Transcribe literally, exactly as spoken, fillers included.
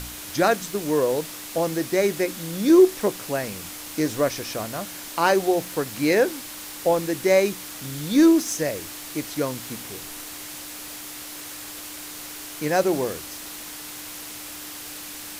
judge the world on the day that you proclaim is Rosh Hashanah. I will forgive on the day you say it's Yom Kippur. In other words,